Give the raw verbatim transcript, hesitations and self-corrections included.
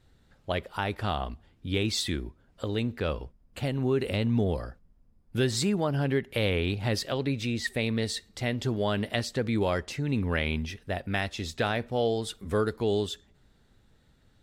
like I COM, Yaesu, Elinco, Kenwood, and more. The Z one hundred A has L D G's famous ten to one S W R tuning range that matches dipoles, verticals,